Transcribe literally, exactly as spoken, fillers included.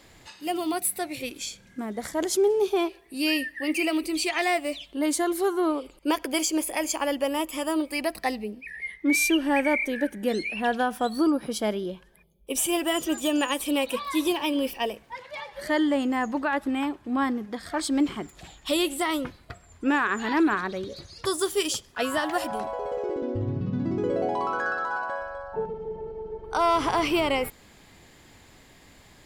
لما ما تستبحيش. ما دخلش مني. يي وانتي لما تمشي على ذا. ليش الفضول؟ ما قدرش ما اسالش على البنات، هذا من طيبة قلبي. مش شو هذا طيبة قلب، هذا فضول وحشرية. ابسي البنات متجمعات هناك، تيجي نعين ويف علي. خلينا بقعتنا وما نتدخلش من حد. هيك زعين. ما أنا ما علي. توظفيش، عايزة الوحدي. آه آه يا رز.